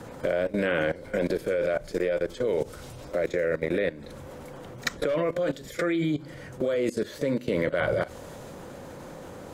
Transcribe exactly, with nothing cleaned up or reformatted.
uh, now and defer that to the other talk by Jeremy Lind. So I want to point to three ways of thinking about that